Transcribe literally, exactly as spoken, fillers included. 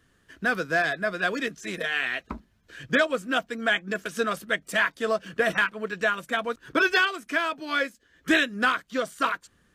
Never that, never that. We didn't see that. There was nothing magnificent or spectacular that happened with the Dallas Cowboys. But the Dallas Cowboys didn't knock your socks